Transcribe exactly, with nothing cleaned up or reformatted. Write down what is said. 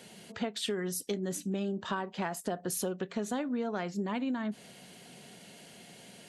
pictures in this main podcast episode because I realized ninety-nine